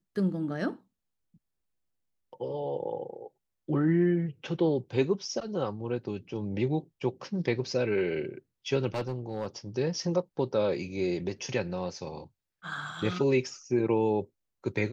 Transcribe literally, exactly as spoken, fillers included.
건가요? 어, 올, 저도 배급사는 아무래도 좀 미국 쪽 큰 배급사를 지원을 받은 것 같은데 생각보다 이게 매출이 안 나와서 아, 넷플릭스로 그